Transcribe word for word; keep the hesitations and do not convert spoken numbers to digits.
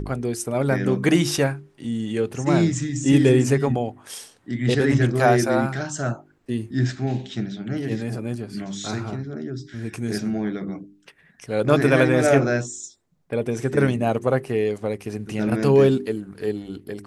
cuando están hablando Pedro, Grisha y otro sí, man, sí, y le sí, sí, dice sí. como, Y Grisha eres le de dice mi algo de, de mi casa, casa. sí, Y es como, ¿quiénes son ellos? Y es ¿quiénes son como, ellos? no sé quiénes Ajá, son ellos. no sé quiénes Es son. muy loco. Claro, no, te Ese, ese la anime, tienes la que, verdad, es te la tienes que terminar sí, para que, para que se entienda todo totalmente. el, el, el, el